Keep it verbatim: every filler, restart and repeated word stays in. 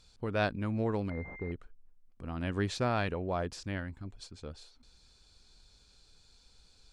For that no mortal may escape, but on every side a wide snare encompasses us.